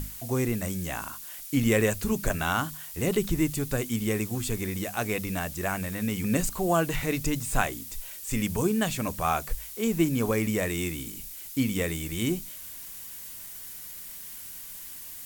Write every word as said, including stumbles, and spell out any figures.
ngiri na inya. Iria rĩa Turkana rĩandĩkithĩtio ta iria rĩgucagĩrĩria agendi na njĩra nene nĩ UNESCO World Heritage Site. Siliboi National Park ĩ thĩinĩ wa iria rĩrĩ. Iria rĩrĩ